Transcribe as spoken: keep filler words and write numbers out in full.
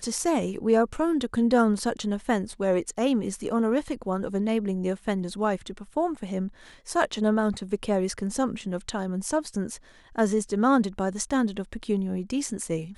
to say, we are prone to condone such an offence where its aim is the honorific one of enabling the offender's wife to perform for him such an amount of vicarious consumption of time and substance as is demanded by the standard of pecuniary decency.